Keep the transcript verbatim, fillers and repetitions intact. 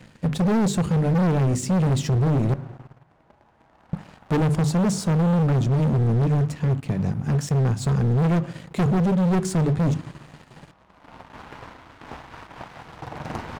ابتدای سخنرانی رئیسی رئیس جمهور ایران بلافاصله سالن مجمع عمومی را ترک کردم. عکس مهسا امینی را که حدود یک سال پیش